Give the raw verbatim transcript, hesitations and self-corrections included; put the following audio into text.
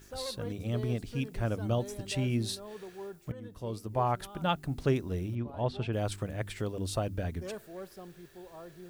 and the ambient heat kind of melts the cheese when you close the box, but not completely. You also should ask for an extra little side bag of cheese.